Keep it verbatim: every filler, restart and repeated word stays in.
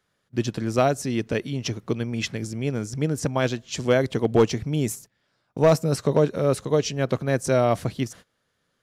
диджиталізації та інших економічних змін зміниться майже чверть робочих місць. Власне, скорочення торкнеться фахівців